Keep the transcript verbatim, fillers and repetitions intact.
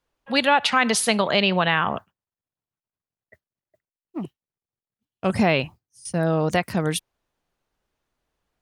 We're not trying to single anyone out. Okay, so that covers